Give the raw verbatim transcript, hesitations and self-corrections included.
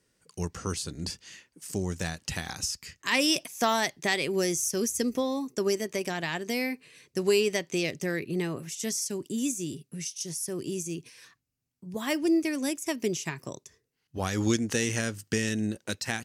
or personed for that task. I thought that it was so simple, the way that they got out of there, the way that they're, they're, you know, it was just so easy. It was just so easy. Why wouldn't their legs have been shackled? Why wouldn't they have been attached